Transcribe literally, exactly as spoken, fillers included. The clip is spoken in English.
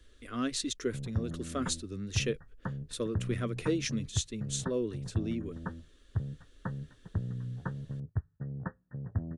The ice is drifting a little faster than the ship, so that we have occasionally to steam slowly to leeward.